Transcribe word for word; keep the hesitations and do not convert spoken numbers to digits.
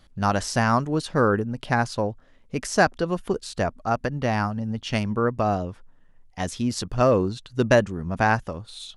Not a sound was heard in the castle, except of a footstep up and down in the chamber above, as he supposed the bedroom of Athos.